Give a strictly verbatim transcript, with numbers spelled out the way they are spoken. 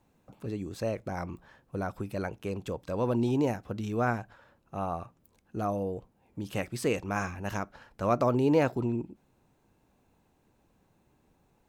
ก็จะอยู่แทรกตามเวลาคุยกันหลังเกมจบแต่ว่าวันนี้เนี่ยพอดีว่า เอ่อ เรามีแขกพิเศษมานะครับแต่ว่าตอนนี้เนี่ยคุณ